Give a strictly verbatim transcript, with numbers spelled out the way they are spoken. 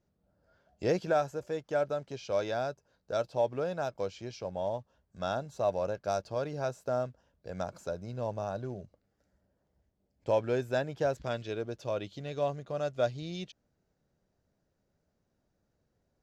یک لحظه فکر کردم که شاید در تابلو نقاشی شما من سوار قطاری هستم به مقصدی نامعلوم. تابلو زنی که از پنجره به تاریکی نگاه می کند و هیچ